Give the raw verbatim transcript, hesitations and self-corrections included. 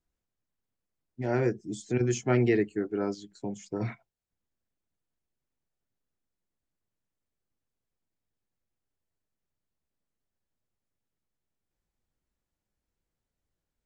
Ya evet, üstüne düşmen gerekiyor birazcık sonuçta.